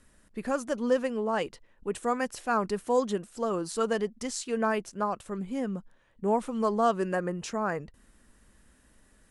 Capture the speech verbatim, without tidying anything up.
Because that living light, which from its fount effulgent flows, so that it disunites not from him, nor from the love in them enshrined,